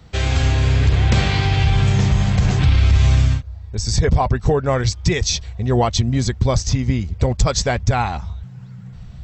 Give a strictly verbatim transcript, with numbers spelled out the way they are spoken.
This is hip-hop recording artist Ditch, and you're watching Music Plus T V. Don't touch that dial.